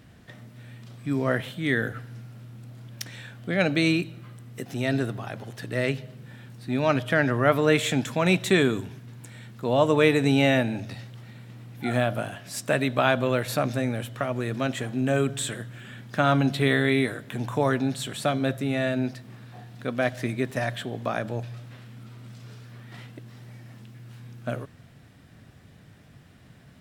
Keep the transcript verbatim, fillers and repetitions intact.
you are here. We're going to be at the end of the Bible today. So you want to turn to Revelation twenty-two. Go all the way to the end. If you have a study Bible or something, there's probably a bunch of notes or commentary or concordance or something at the end. Go back till you get to actual Bible. Uh,